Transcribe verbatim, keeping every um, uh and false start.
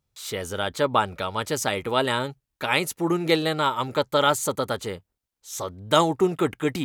शेजराच्या बांदकामाच्या सायटवाल्यांक कांयच पडून गेल्लें ना आमकां तरास जाता ताचे. सद्दां उठून कटकटी!